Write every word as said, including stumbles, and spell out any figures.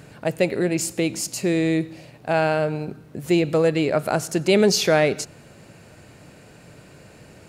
I think it really speaks to um, the ability of us to demonstrate